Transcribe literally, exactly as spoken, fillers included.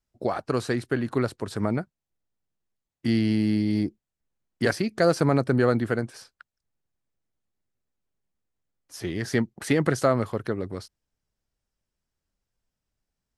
cuatro o seis películas por semana. Y, y así, cada semana te enviaban diferentes. Sí, siempre, siempre estaba mejor que Blockbuster.